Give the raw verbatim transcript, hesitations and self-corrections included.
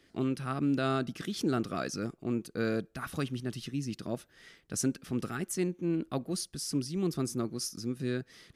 und haben da die Griechenlandreise und äh, da freue ich mich natürlich riesig drauf. Das sind vom dreizehnten August bis zum siebenundzwanzigsten August sind wir